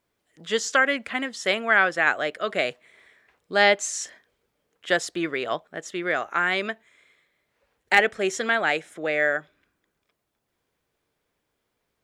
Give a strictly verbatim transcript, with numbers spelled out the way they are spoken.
just started kind of saying where I was at. Like, okay, let's just be real. Let's be real. I'm at a place in my life where